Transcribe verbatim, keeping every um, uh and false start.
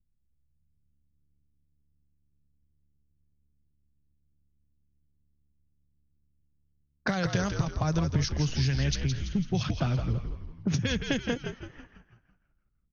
Cara, eu tenho uma papada no pescoço genética insuportável.